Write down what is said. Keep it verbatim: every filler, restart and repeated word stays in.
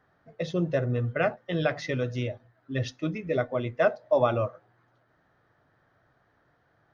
És un terme emprat en l'axiologia, l'estudi de la qualitat o valor.